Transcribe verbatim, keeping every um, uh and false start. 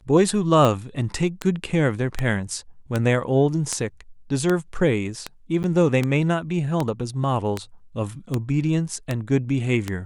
Boys who love and take good care of their parents when they are old and sick deserve praise, even though they may not be held up as models of obedience and good behavior.